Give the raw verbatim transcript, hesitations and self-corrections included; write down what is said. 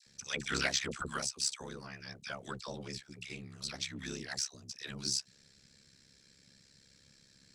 Like, there's actually a progressive storyline that, that worked all the way through the game. It was actually really excellent. And it was